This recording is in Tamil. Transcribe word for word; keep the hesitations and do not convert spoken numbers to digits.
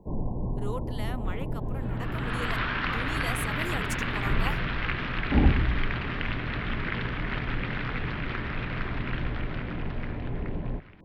ரோட்ல மழைக்கு அப்புறம் நடக்க முடியல. துணியில சகதி அடிச்சிட்டு போறாங்க.